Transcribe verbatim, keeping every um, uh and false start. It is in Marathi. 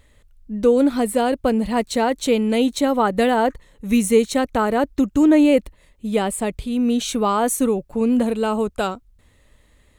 दोन हजार पंधराच्या चेन्नईच्या वादळात विजेच्या तारा तुटू नयेत यासाठी मी श्वास रोखून धरला होता.